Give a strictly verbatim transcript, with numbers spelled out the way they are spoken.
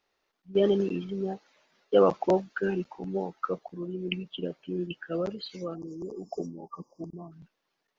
Diane ni izina ry'abakobwa rikomoka ku rurimi rw'Ikilatini rikaba risobanuye “Ukomoka ku Mana”